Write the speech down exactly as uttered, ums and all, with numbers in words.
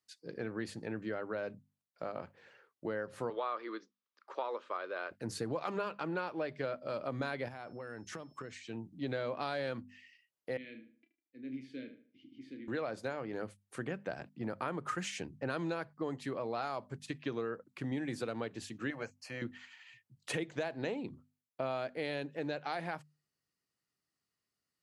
in a recent interview I read, uh, where for a while he would qualify that and say, well, I'm not, I'm not like a, a MAGA hat wearing Trump Christian, you know, I am. And, and then he said, he said, he realized now, you know, forget that, you know, I'm a Christian and I'm not going to allow particular communities that I might disagree with to take that name. Uh, and, and that I have